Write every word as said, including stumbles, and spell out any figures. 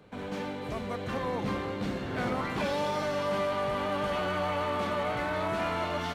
From the cold and a cold